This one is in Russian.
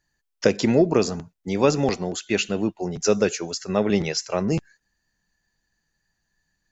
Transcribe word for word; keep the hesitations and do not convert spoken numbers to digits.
Таким образом, невозможно успешно выполнить задачу восстановления страны